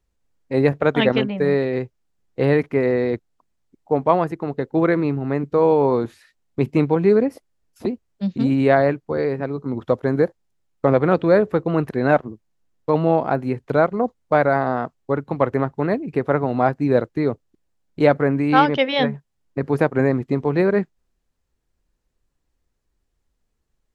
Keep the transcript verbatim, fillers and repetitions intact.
Ella es Ay, qué lindo. prácticamente, es el que, como, vamos a decir, como que cubre mis momentos, mis tiempos libres, ¿sí? Ujú. Y a él, pues, algo que me gustó aprender. Cuando apenas lo tuve, fue como entrenarlo, cómo adiestrarlo para poder compartir más con él y que fuera como más divertido. Y aprendí, Ah, me qué bien. puse, me puse a aprender en mis tiempos libres